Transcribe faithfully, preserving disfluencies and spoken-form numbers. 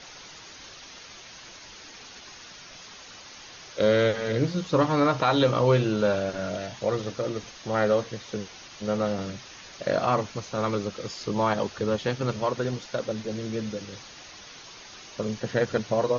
آه، نفسي بصراحة إن أنا أتعلم أول آه، حوار الذكاء الاصطناعي دوت نفسي إن أنا آه، أعرف مثلا أعمل ذكاء اصطناعي أو كده. شايف إن الحوار ده ليه مستقبل جميل جدا يعني. طب أنت شايف الحوار ده